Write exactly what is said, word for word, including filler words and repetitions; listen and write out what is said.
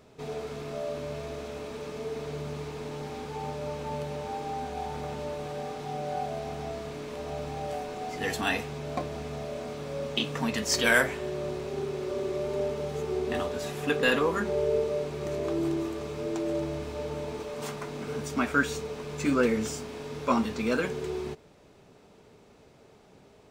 So there's my eight-pointed star. And I'll just flip that over. That's my first two layers bonded together.